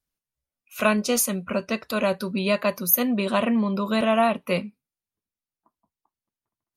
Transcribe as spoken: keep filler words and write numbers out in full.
Frantsesen protektoratu bilakatu zen Bigarren Mundu Gerrara arte.